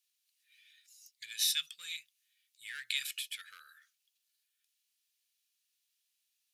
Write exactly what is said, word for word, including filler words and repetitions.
It is simply your gift to her.